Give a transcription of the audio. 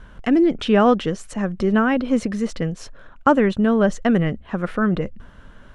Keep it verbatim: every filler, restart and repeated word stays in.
Eminent geologists have denied his existence, others no less eminent have affirmed it.